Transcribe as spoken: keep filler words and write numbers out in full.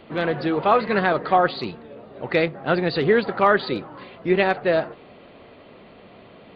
We're going to do, if I was going to have a car seat, okay, I was going to say, here's the car seat. You'd have to